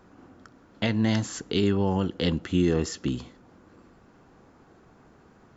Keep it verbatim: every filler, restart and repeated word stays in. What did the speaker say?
N S AWOL and P O S B.